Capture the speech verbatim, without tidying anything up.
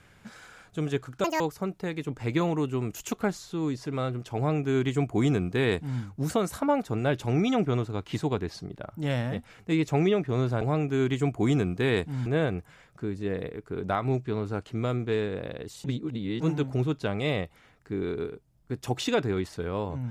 좀 이제 극단적 선택의 좀 배경으로 좀 추측할 수 있을 만한 좀 정황들이 좀 보이는데 음. 우선 사망 전날 정민용 변호사가 기소가 됐습니다. 예. 네. 근데 이게 정민용 변호사 정황들이 좀 보이는데 음. 그 이제 그 남욱 변호사 김만배 씨 이분들 음. 공소장에 그, 그 적시가 되어 있어요. 음.